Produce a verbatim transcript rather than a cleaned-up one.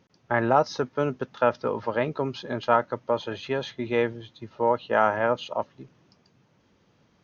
Mijn laatste punt betreft de overeenkomst inzake passagiersgegevens die vorig jaar herfst afliep.